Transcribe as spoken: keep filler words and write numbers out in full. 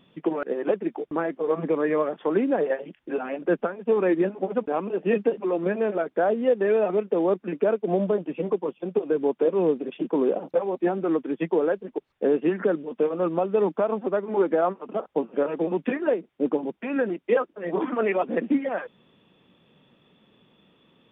como eléctrico, más económico, no lleva gasolina, y ahí la gente está sobreviviendo con eso. Déjame decirte, por lo menos en la calle debe de haber, te voy a explicar, como un veinticinco por ciento de boteros de triciclos ya, está boteando los triciclos eléctricos, es decir, que el boteo normal de los carros se está como que quedando atrás, porque no hay combustible, ni combustible, ni piezas, ni goma, ni batería.